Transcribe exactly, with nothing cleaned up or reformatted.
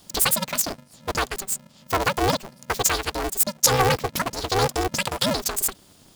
Precisely the question, replied Athos, for without the miracle, of which I have had the honour to speak, General Monk would probably have been made an implacable enemy of Charles the Second.